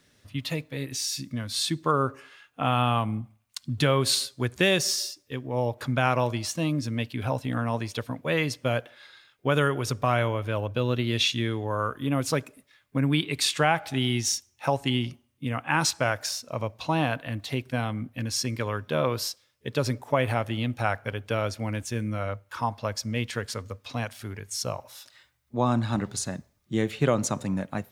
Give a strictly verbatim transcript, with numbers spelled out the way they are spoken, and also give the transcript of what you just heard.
If you take, you know, super um, dose with this, it will combat all these things and make you healthier in all these different ways. But whether it was a bioavailability issue or, you know, it's like when we extract these healthy, you know, aspects of a plant and take them in a singular dose, it doesn't quite have the impact that it does when it's in the complex matrix of the plant food itself. one hundred percent. Yeah, you've hit on something that I